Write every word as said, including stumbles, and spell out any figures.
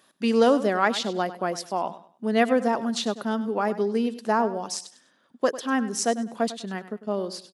Below there I shall likewise fall, whenever that one shall come who I believed thou wast. What time the sudden question I proposed?